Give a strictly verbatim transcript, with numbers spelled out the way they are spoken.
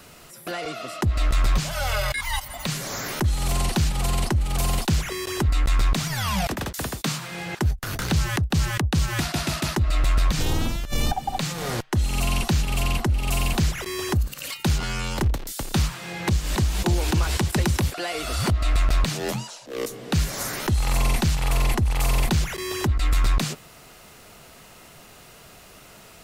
Flavors.